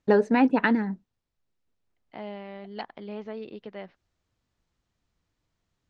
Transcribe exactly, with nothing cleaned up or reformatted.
لو سمعتي عنها. آه لا، اللي هي زي ايه كده؟